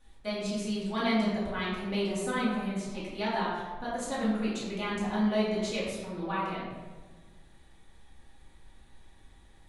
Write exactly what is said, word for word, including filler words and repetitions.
Then she seized one end of the plank and made a sign for him to take the other, but the stubborn creature began to unload the chips from the wagon.